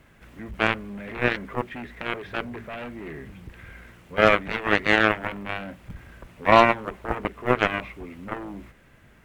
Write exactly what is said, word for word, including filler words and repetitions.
You've been here in Cochise County seventy-five years. Well, you were here when uh, long before the courthouse was moved